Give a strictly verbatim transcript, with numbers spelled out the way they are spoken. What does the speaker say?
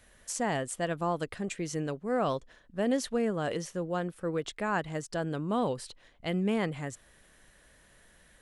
says that of all the countries in the world, Venezuela is the one for which God has done the most, and man has